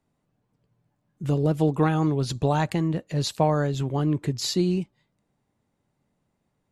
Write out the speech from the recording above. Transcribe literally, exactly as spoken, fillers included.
The level ground was blackened as far as one could see.